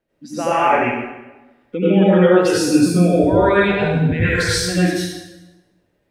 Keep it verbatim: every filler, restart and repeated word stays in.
Anxiety. The more nervousness, the more worry and embarrassment.